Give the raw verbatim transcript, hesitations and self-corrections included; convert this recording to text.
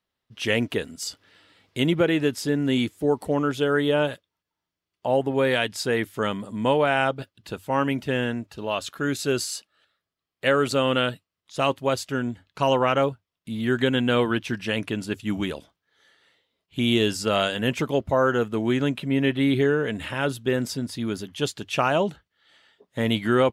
Jenkins. Anybody that's in the Four Corners area, all the way, I'd say, from Moab to Farmington to Las Cruces, Arizona, southwestern Colorado, you're going to know Richard Jenkins if you wheel. He is uh, an integral part of the wheeling community here and has been since he was a, just a child. And he grew up